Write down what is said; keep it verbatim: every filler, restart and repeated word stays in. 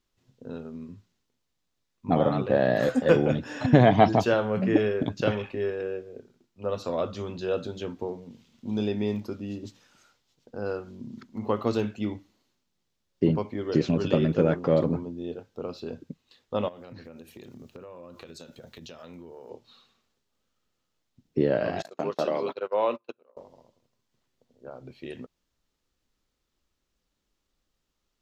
ehm, No, veramente male. è, è unico. Diciamo che, diciamo che, non lo so, aggiunge, aggiunge un po' un, un elemento di ehm, un qualcosa in più, un Sì, po' più sì, re- sono totalmente relatable, non so d'accordo. come dire, però sì. No, no, grande, grande film, però anche ad esempio anche Django, Sì, l'ho è visto tanta forse due o roba. tre volte, però grande film.